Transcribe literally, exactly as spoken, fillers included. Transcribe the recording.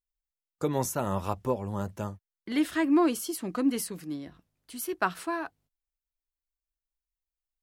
Comment ça, un rapport lointain? Les fragments ici sont comme des souvenirs. Tu sais, parfois...